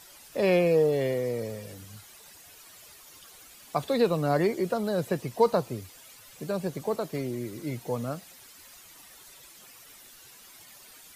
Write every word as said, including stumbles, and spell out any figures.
Ε, αυτό για τον Άρη ήταν θετικότατη, ήταν θετικότατη η εικόνα.